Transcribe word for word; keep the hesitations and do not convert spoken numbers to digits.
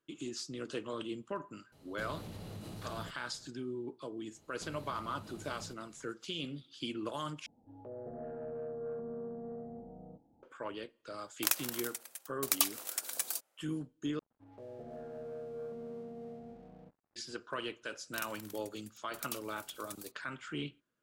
is neurotechnology important? Well, uh, has to do uh, with President Obama. two thousand thirteen, he launched a project, uh, fifteen-year purview, to build. This is a project that's now involving five hundred labs around the country.